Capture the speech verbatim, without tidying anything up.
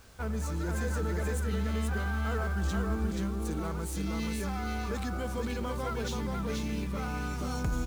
Let me see you, see, make a speed. I rap with you, till I'm a see. Make it pray for me, no matter what she believe.